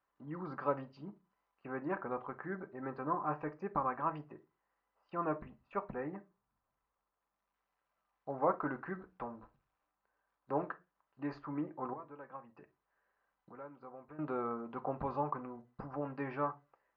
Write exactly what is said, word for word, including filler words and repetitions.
Use Gravity, qui veut dire que notre cube est maintenant affecté par la gravité. Si on appuie sur Play, on voit que le cube tombe. Donc, il est soumis aux lois de la gravité. Voilà, nous avons plein de, de composants que nous pouvons déjà